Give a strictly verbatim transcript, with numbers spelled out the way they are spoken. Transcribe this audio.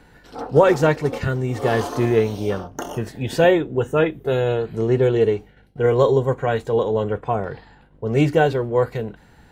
What exactly can these guys do in game? Because you say without the, the leader lady, they're a little overpriced, a little underpowered. When these guys are working